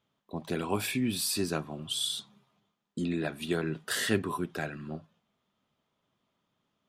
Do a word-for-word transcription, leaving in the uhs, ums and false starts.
Quand elle refuse ses avances, il la viole très brutalement.